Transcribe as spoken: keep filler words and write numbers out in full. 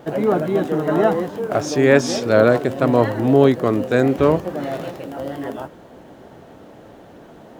Aquí en su localidad. Así es, la verdad es que estamos muy contentos.